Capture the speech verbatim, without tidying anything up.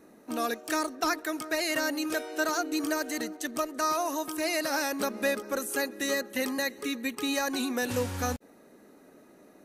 नाल करदा कंपेयर नी मित्रा दी नजर च बंदा ओह फेल है। नब्बे परसेंट इत्थे नेगेटिविटी नी मैं लोकां